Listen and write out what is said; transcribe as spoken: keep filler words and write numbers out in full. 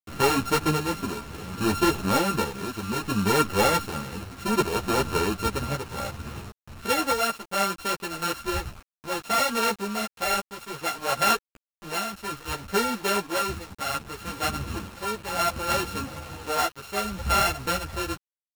Carry chicken initiative. To assist landowners in making their grassland suitable for a prairie chicken habitat. Through the Western Prairie Chicken Initiative, we're trying to implement practices that will help ranchers improve their grazing practices and improve their operations, while at the same time benefiting